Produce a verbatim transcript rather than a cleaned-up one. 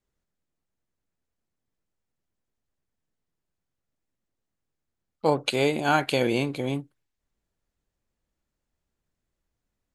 Ok, ah, qué bien, qué bien.